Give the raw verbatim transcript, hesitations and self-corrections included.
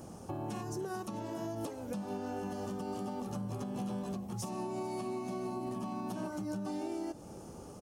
as my breath arrives. Sing of your